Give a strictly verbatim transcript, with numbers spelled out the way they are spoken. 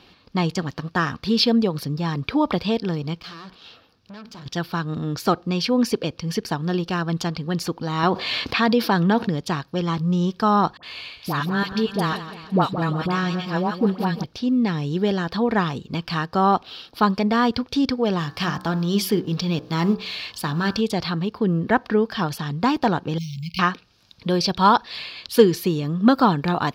ในจังหวัดต่างๆที่เชื่อมโยงสัญญาณทั่วประเทศเลยนะคะนอกจากจะฟังสดในช่วง สิบเอ็ดถึงสิบสอง นาฬิกาวันจันทร์ถึงวันศุกร์แล้วถ้าได้ฟังนอกเหนือจากเวลานี้ก็สามารถที่จะบอกเรามาได้นะคะว่าคุณฟังจากที่ไหนเวลาเท่าไหร่นะคะก็ฟังกันได้ทุกที่ทุกเวลาค่ะตอนนี้สื่ออินเทอร์เน็ตนั้นสามารถที่จะทำให้คุณรับรู้ข่าวสารได้ตลอดเวลานะคะโดยเฉพาะสื่อเสียงเมื่อก่อนเราอาจ